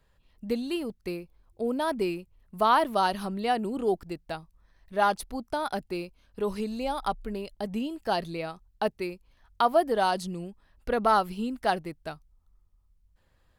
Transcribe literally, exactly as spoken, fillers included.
ਦਿੱਲੀ ਉੱਤੇ ਉਨ੍ਹਾਂ ਦੇ ਵਾਰ ਵਾਰ ਹਮਲਿਆਂ ਨੂੰ ਰੋਕ ਦਿੱਤਾ, ਰਾਜਪੂਤਾਂ ਅਤੇ ਰੋਹਿਲਿਆਂ ਆਪਣੇ ਅਧੀਨ ਕਰ ਲਿਆ ਅਤੇ ਅਵਧ ਰਾਜ ਨੂੰ ਪ੍ਰਭਾਵਹੀਣ ਕਰ ਦਿੱਤਾ।